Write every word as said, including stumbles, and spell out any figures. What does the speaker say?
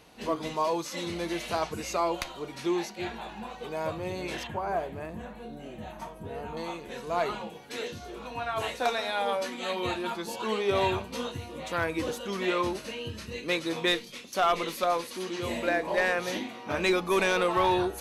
Fucking with my O C niggas, top of the South, with a Dusky. You know what I mean? It's quiet, man. You know what I mean? It's light. When I was telling y'all, you know, it's the studio, we trying to get the studio, make this bitch top of the South studio, Black Diamond. My nigga go down the road.